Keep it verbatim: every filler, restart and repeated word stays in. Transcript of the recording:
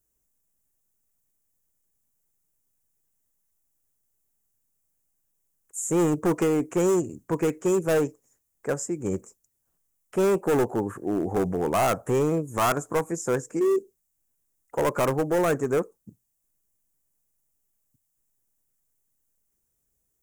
Sim, porque quem, porque quem vai. Que é o seguinte, quem colocou o robô lá tem várias profissões que colocaram o robô lá, entendeu?